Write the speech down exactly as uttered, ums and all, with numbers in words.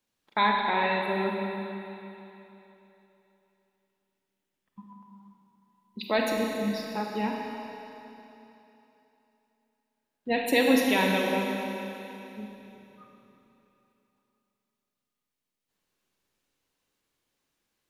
Parkreise. Ich wollte dich nicht ab, ja? Ja, erzähl ruhig gerne, oder?